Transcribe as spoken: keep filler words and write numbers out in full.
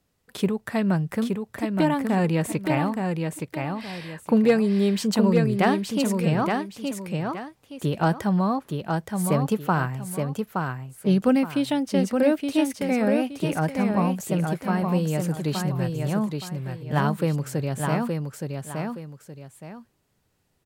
기록할 만큼 기록할 특별한 만큼 가을이었을까요? 가을이었을까요? 공병희님 신청곡입니다. T-Square, T-Square, The Autumn of The Autumn 칠십오, 칠십오. 일본의 퓨전 재즈 그룹 T-Square의 The Autumn of 칠십오에 이어서 들으시는 음악은요, 라우브의 목소리였어요. 라우브의 목소리였어요.